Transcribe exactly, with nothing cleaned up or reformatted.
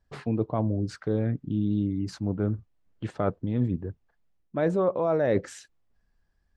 profunda com a música e isso muda de fato minha vida. Mas, ô, ô Alex,